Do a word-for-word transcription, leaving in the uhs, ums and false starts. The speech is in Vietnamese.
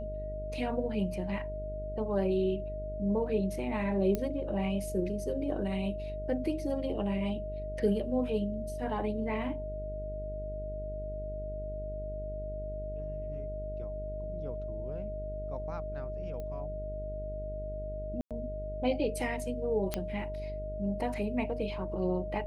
theo mô hình chẳng hạn. Xong rồi mô hình sẽ là lấy dữ liệu này, xử lý dữ liệu này, phân tích dữ liệu này, thử nghiệm mô hình, sau đó đánh giá. Kiểu cũng nhiều thứ ấy. Có khóa học nào dễ hiểu không? Mấy để tra trên Google chẳng hạn. Ta thấy mày có thể học ở data